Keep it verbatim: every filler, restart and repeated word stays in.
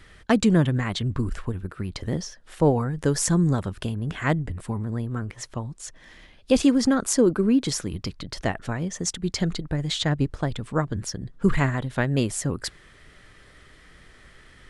I do not imagine Booth would have agreed to this, for, though some love of gaming had been formerly among his faults, yet he was not so egregiously addicted to that vice as to be tempted by the shabby plight of Robinson, who had, if I may so express,